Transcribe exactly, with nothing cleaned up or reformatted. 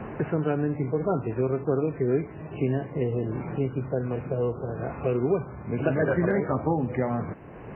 son realmente importantes. Yo recuerdo que hoy China es el principal mercado para, para Uruguay. China y Japón, que avanza.